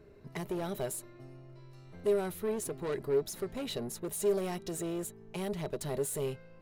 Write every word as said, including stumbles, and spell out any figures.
At the office, there are free support groups for patients with celiac disease and hepatitis C.